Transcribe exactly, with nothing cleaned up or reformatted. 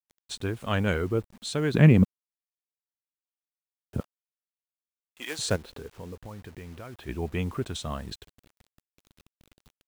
Stiff, I know, but so is any man. He is sensitive on the point of being doubted or being criticized.